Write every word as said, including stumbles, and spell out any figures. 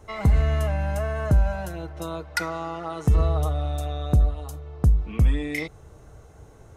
casa